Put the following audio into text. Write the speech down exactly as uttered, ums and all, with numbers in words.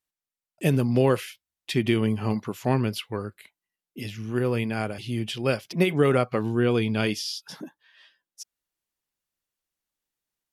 And the morph to doing home performance work is really not a huge lift. Nate wrote up a really nice